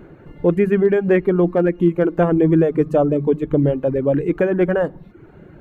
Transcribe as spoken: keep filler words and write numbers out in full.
ਉੱਥੇ इस वीडियो देख के लोगों का की कहना, तुहानू भी लैके चलते हैं कुछ कमेंटा के वाल। एक लिखना है